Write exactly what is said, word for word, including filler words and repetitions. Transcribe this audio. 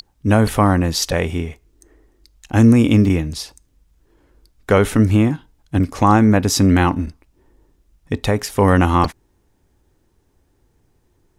No foreigners stay here. Only Indians. Go from here and climb Medicine Mountain. It takes four and a half